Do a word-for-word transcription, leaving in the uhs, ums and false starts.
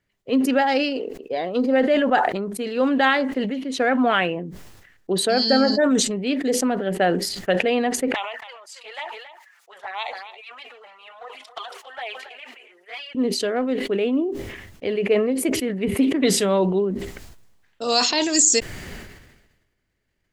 انت بقى ايه يعني، انت بداله بقى، انت اليوم ده عايز تلبسي شراب معين، والشراب ده امم. مثلا مش نضيف لسه ما اتغسلش، فتلاقي نفسك عملتي مشكله وزعقتي جامد، وان مودك خلاص كله هيتقلب ازاي ان الشراب الفلاني اللي كان نفسك تلبسيه مش موجود. هو حلو السر.